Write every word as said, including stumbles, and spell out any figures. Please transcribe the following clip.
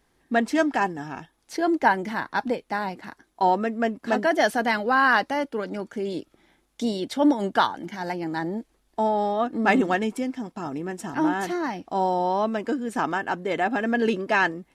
มันเชื่อมกันเหรอคะเชื่อมกันค่ะอัปเดตได้ค่ะอ๋อมันมันมันก็จะแสดงว่าได้ตรวจนิวเคลียร์กี่ชั่วโมงก่อนค่ะอะไรอย่างนั้นอ๋อหมายถึงว่าในเจี้ยนคังเป่านี่มันสามารถใช่อ๋อมันก็คือสามารถอัปเดตได้เพราะนั้นมันลิงก์กัน